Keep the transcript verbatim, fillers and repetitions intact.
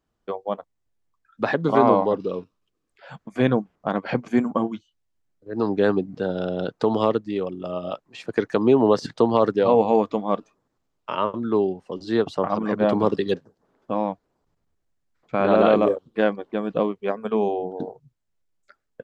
يوم وانا. بحب فينوم اه، برضه أوي. فينوم، انا بحب فينوم قوي. فينوم جامد. آه، توم هاردي ولا مش فاكر كان مين ممثل، توم هاردي اه. هو هو توم هاردي. عامله فظيع بصراحة، عامله بحب توم جامد. هاردي جدا. اه، لا فلا لا لا، لا، جامد. جامد جامد قوي بيعملوا.